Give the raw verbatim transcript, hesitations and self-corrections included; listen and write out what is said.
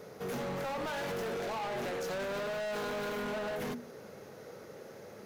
ก็ไม่จะคอยแต่เธอ